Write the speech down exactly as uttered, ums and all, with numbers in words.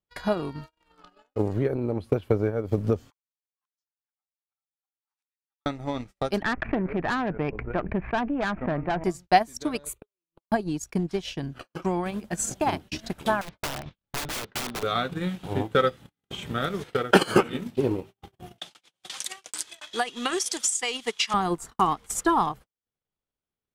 comb. وفي عندنا مستشفى زي هذا في الضفة. In accented Arabic, Doctor Sadi Asa does his best to explain Muhayyi's condition, drawing a sketch to clarify. Like most of Save a Child's Heart staff,